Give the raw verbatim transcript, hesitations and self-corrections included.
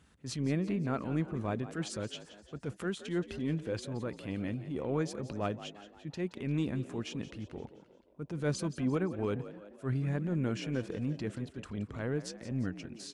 His humanity not only provided for such, but the first European vessel that came in, he always obliged to take in the unfortunate people. Let the vessel be what it would, for he had no notion of any difference between pirates and merchants.